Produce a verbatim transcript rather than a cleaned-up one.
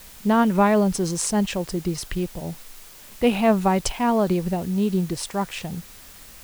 Nonviolence is essential to these people. They have vitality without needing destruction.